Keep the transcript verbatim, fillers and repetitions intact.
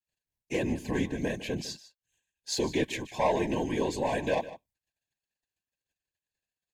in three dimensions. So get your polynomials lined up.